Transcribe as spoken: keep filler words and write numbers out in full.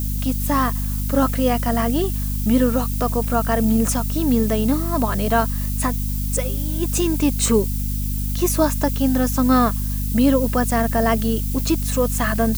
चिकित्सा प्रक्रियाका लागि मेरो रक्तको प्रकार मिल्छ कि मिल्दैन भनेर साँच्चै चिन्तित छु। के स्वास्थ्य केन्द्रसँग मेरो उपचारका लागि उचित स्रोत साधन